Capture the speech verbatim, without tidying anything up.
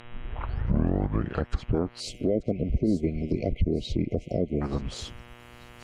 The experts work on improving the accuracy of algorithms.